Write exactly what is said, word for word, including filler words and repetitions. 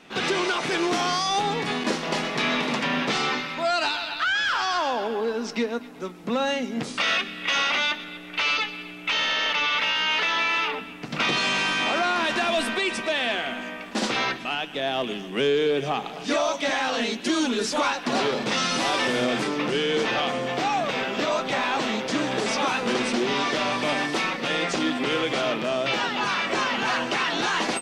I do nothing wrong, but I always get the blame. All right, that was Beach Bear. My gal is red hot. Your gal ain't doing the squat. Yeah. My gal is red hot. Oh. Your gal ain't doing the squat. And she's really got a lot.